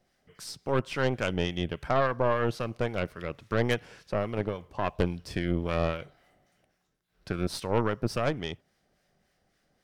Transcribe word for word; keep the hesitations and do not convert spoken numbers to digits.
sports drink. I may need a power bar or something. I forgot to bring it. So I'm going to go pop into uh, to the store right beside me.